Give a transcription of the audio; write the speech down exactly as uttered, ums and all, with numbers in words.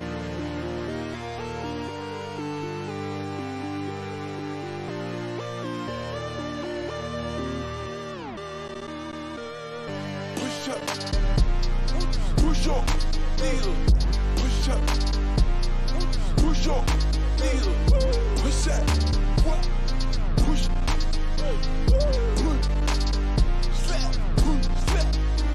Push up, needle. Push up, push up, needle. Push that, what? Push, push, slap, push, slap.